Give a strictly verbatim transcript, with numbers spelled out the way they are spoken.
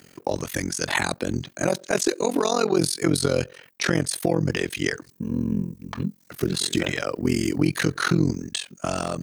all the things that happened. And that's it. Overall, it was it was a transformative year mm-hmm. for the studio. We we cocooned um,